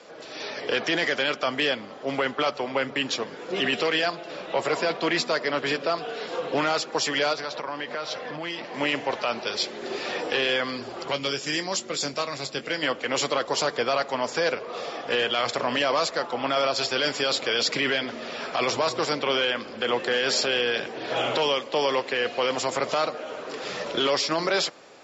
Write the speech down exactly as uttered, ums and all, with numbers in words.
Eh, tiene que tener también un buen plato, un buen pincho. Y Vitoria ofrece al turista que nos visita unas posibilidades gastronómicas muy, muy importantes. Eh, cuando decidimos presentarnos a este premio, que no es otra cosa que dar a conocer eh, la gastronomía vasca como una de las excelencias que describen a los vascos dentro de, de lo que es eh, todo, todo lo que podemos ofertar, los nombres